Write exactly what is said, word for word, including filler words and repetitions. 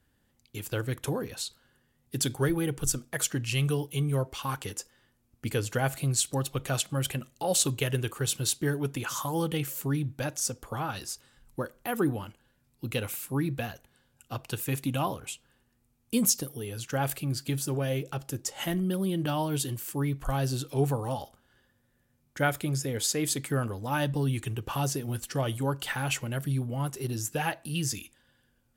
if they're victorious. It's a great way to put some extra jingle in your pocket because DraftKings Sportsbook customers can also get in the Christmas spirit with the holiday free bet surprise, where everyone will get a free bet up to fifty dollars. Instantly, as DraftKings gives away up to ten million dollars in free prizes overall. DraftKings, they are safe, secure, and reliable. You can deposit and withdraw your cash whenever you want. It is that easy.